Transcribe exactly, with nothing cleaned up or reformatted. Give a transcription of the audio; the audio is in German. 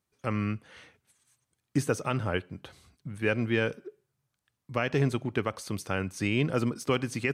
Ähm, ist das anhaltend? Werden wir weiterhin so gute Wachstumszahlen sehen? Also es deutet sich jetzt